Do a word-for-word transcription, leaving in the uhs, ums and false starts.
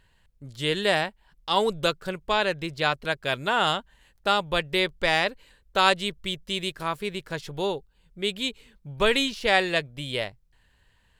जेल्लै अऊं दक्खन भारत दी जातरा करना आं तां बड्डे पैह्‌र ताजी पीह्‌ती दी कॉफी दी खशबोऽ मिगी बड़ी शैल लगदी ऐ।